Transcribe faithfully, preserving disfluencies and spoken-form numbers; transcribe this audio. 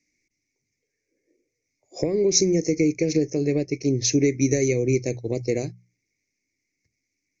Joango zinateke ikasle talde batekin zure bidaia horietako batera?